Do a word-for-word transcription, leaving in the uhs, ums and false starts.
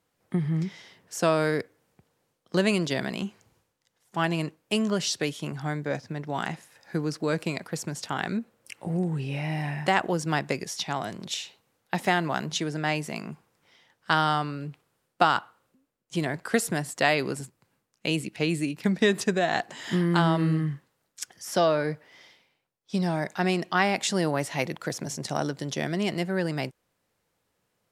Mm-hmm. So living in Germany, finding an English-speaking home birth midwife who was working at Christmas time. Oh, yeah. That was my biggest challenge. I found one. She was amazing. Um, but, you know, Christmas Day was easy peasy compared to that. Mm. Um, so, you know, I mean, I actually always hated Christmas until I lived in Germany. It never really made